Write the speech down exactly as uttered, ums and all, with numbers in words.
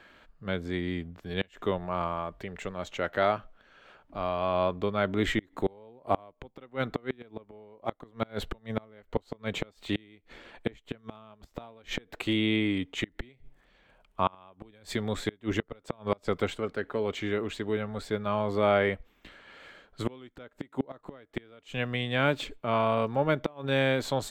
medzi dneškom a tým, čo nás čaká a do najbližších kôl. A potrebujem to vidieť, lebo ako sme spomínali aj v poslednej časti, ešte mám stále všetky čipy a budem si musieť, už je predsa dvadsiate štvrté kolo, čiže už si budem musieť naozaj zvoliť taktiku, ako aj tie začne míňať. A momentálne som si